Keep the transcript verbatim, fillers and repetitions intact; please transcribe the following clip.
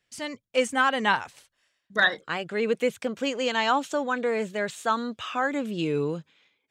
is not enough. Right. I agree with this completely. And I also wonder, is there some part of you